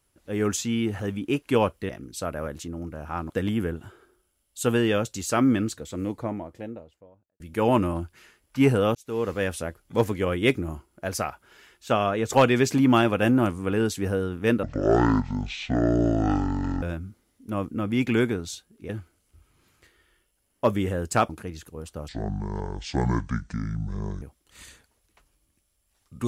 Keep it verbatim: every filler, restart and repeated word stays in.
Og jeg vil sige, havde vi ikke gjort det, så er der jo altid nogen, der har noget alligevel. Så ved jeg også, de samme mennesker, som nu kommer og klandrer os for, at vi gjorde noget, de havde også stået der bag og sagt, hvorfor gjorde I ikke noget? Altså, så jeg tror, det er vist lige mig, hvordan og hvorledes vi havde ventet. Øh, når, når vi ikke lykkedes, ja. Og vi havde tabt en kritisk røst også. Sådan er, sådan er det game her. Jo.